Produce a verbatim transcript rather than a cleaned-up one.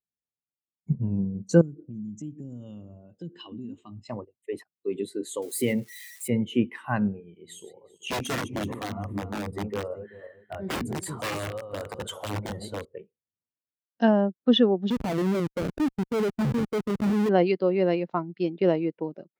嗯，这你这个这个考虑的方向我觉得非常对，就是首先先去看你所居住的地方有没有这个呃电子车的这个充电设备。呃，不是，我不是考虑那个，就你说的充电设施是越来越多、越来越方便、越来越多的。